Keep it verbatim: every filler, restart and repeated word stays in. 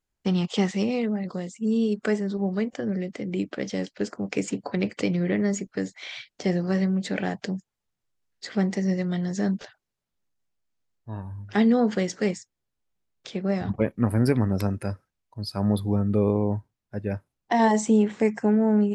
tenía que hacer o algo así. Pues en su momento no lo entendí, pero ya después como que sí conecté neuronas y pues ya eso fue hace mucho rato. Eso fue antes de Semana Santa. Ah, Ah, no, fue después. Qué no hueva. fue, no fue en Semana Santa, cuando estábamos jugando allá. Ah, sí, fue como mi